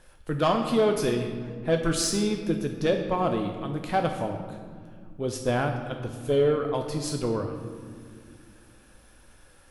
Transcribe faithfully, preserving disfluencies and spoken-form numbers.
For Don Quixote had perceived that the dead body on the catafalque was that of the fair Altisidora.